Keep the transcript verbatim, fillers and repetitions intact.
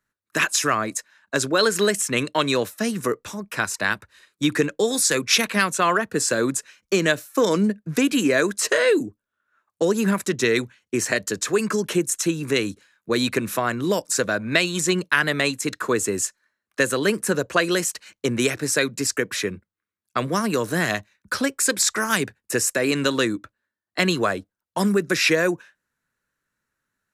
That's right. As well as listening on your favourite podcast app, you can also check out our episodes in a fun video too. All you have to do is head to Twinkle Kids T V, where you can find lots of amazing animated quizzes. There's a link to the playlist in the episode description. And while you're there, click subscribe to stay in the loop. Anyway, on with the show.